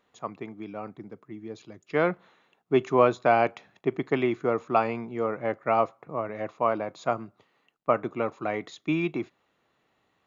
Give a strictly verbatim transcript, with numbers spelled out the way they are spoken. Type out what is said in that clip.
something we learned in the previous lecture, which was that typically if you are flying your aircraft or airfoil at some particular flight speed, if